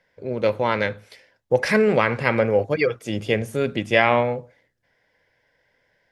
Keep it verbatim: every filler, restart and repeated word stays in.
物的话呢，我看完他们，我会有几天是比较